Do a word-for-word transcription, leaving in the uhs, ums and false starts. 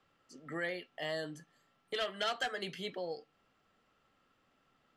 great, and, you know, not that many people